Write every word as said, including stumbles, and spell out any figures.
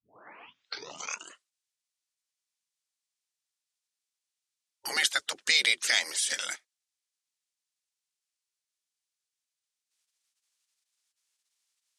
Omistettu P D Jamesille.